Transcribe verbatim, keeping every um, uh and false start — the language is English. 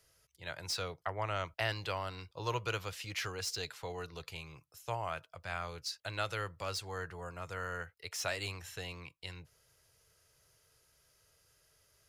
You know, and so I want to end on a little bit of a futuristic, forward-looking thought about another buzzword or another exciting thing in